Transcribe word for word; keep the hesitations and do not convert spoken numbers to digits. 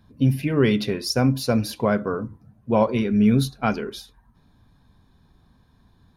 infuriated some subscribers, while it amused others.